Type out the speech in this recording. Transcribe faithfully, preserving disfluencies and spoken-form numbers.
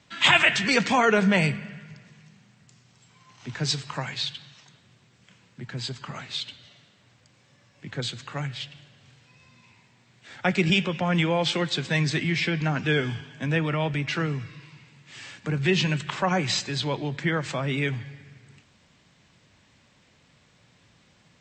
Have it be a part of me. Because of Christ. Because of Christ. Because of Christ. I could heap upon you all sorts of things that you should not do, and they would all be true. But a vision of Christ is what will purify you.